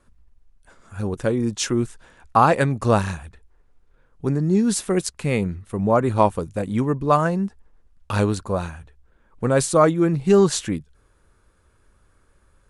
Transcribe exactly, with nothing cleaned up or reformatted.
I will tell you the truth. I am glad. When the news first came from Wadi Halfa that you were blind, I was glad. When I saw you in Hill Street,